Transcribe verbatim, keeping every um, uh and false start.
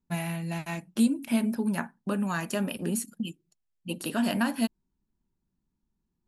mà là kiếm thêm thu nhập bên ngoài cho mẹ bỉm sữa thì, thì chị có thể nói thêm.